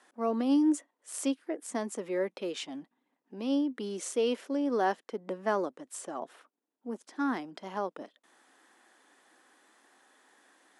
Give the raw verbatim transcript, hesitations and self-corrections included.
Romaine's secret sense of irritation may be safely left to develop itself, with time to help it.